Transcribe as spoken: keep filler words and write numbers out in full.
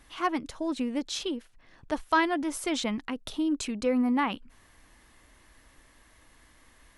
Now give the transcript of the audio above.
haven't told you the chief, the final decision I came to during the night.